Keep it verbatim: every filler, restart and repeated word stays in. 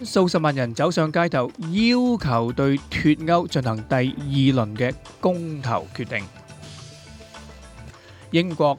數十萬人走上街頭，要求對脫歐進行第二輪嘅公投決定。英國